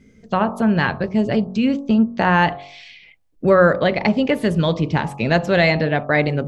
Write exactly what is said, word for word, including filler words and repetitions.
thoughts on that, because I do think that we're like, I think it says multitasking. That's what I ended up writing the